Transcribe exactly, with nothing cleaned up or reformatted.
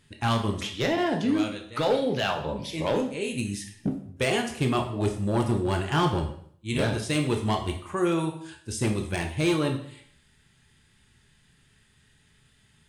albums. Yeah, dude. Gold albums, bro. In the eighties, bands came out with more than one album. You know, yeah. the same with Motley Crue, the same with Van Halen.